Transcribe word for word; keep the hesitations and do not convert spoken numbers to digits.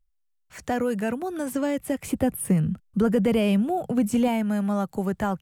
Второй гормон называется окситоцин. Благодаря ему выделяемое молоко выталкивает